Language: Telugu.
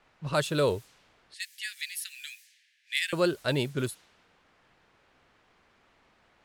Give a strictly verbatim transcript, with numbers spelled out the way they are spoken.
భాషలో శిత్యవినిసంను నేరవల్ అని పిలుస్తారు.